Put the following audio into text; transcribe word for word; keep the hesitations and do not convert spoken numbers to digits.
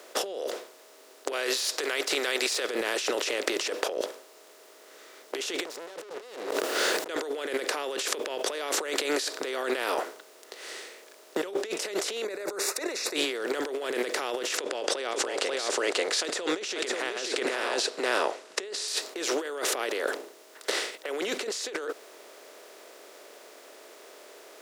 poll was the nineteen ninety-seven National Championship poll. Michigan's never been number one in the college football playoff rankings. They are now. No Big Ten team had ever finished the year number one in the college football playoff, football rankings, playoff rankings until Michigan, until has, Michigan now. has now. This is rarefied air. And when you consider